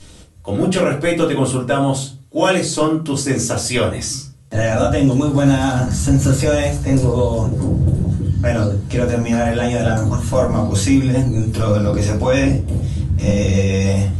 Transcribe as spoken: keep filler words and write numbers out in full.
Con mucho respeto te consultamos, ¿cuáles son tus sensaciones? La verdad tengo muy buenas sensaciones, tengo... Bueno, quiero terminar el año de la mejor forma posible, dentro de lo que se puede. Eh,